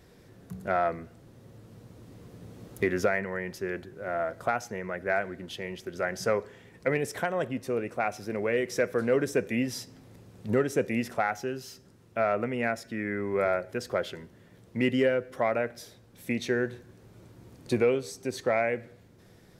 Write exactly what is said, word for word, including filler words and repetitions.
um, a design-oriented uh, class name like that, and we can change the design. So, I mean, it's kind of like utility classes in a way, except for notice that these, notice that these classes, uh, let me ask you uh, this question. Media, product, featured, do those describe